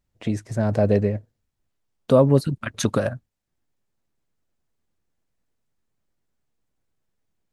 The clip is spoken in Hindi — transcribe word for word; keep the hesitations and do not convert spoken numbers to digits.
चीज के साथ आते थे। तो अब वो सब हट चुका है।